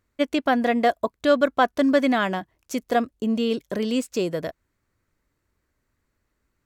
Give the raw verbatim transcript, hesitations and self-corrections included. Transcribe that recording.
രണ്ടായിരത്തിപന്ത്രണ്ട് October പത്തൊൻപതിനാണ് ചിത്രം ഇന്ത്യയിൽ release ചെയ്തത്.